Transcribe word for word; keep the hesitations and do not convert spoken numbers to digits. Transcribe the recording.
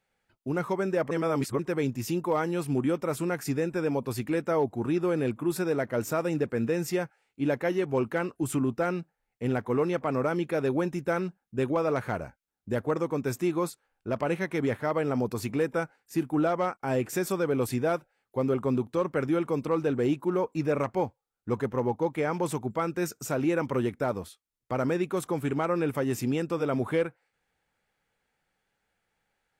Una joven de aproximadamente veinticinco años murió tras un accidente de motocicleta ocurrido en el cruce de la calzada Independencia y la calle Volcán Usulután, en la colonia panorámica de Huentitán, de Guadalajara. De acuerdo con testigos, la pareja que viajaba en la motocicleta circulaba a exceso de velocidad cuando el conductor perdió el control del vehículo y derrapó, lo que provocó que ambos ocupantes salieran proyectados. Paramédicos confirmaron el fallecimiento de la mujer,